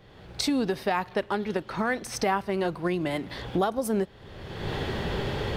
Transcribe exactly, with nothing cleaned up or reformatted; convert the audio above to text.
to the fact that under the current staffing agreement, levels in the